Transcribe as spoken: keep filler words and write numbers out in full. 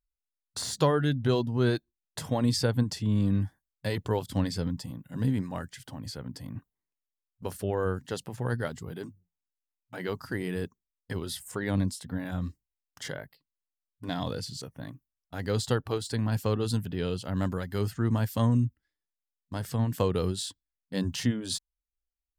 started BuildWitt twenty seventeen, April of twenty seventeen, or maybe March of twenty seventeen. Before, just before I graduated, I go create it. It was free on Instagram. Check. Now this is a thing. I go start posting my photos and videos. I remember I go through my phone, my phone photos and choose